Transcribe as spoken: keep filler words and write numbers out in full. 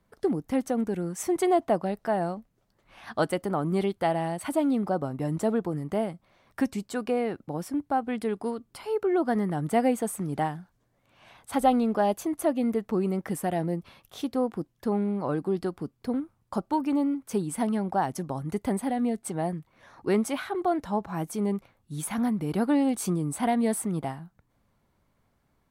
도 못할 정도로 순진했다고 할까요? 어쨌든 언니를 따라 사장님과 면접을 보는데 그 뒤쪽에 머슴밥을 들고 테이블로 가는 남자가 있었습니다. 사장님과 친척인 듯 보이는 그 사람은 키도 보통, 얼굴도 보통, 겉보기는 제 이상형과 아주 먼 듯한 사람이었지만 왠지 한 번 더 봐지는 이상한 매력을 지닌 사람이었습니다.